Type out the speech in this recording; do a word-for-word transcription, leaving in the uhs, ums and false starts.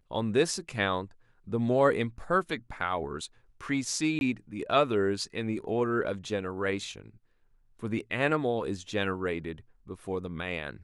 On this account, the more imperfect powers precede the others in the order of generation, for the animal is generated before the man.